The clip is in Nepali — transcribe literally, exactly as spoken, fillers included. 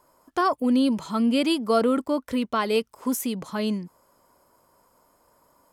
त उनी भङ्गेरी गरुडको कृपाले खुसी भइन्।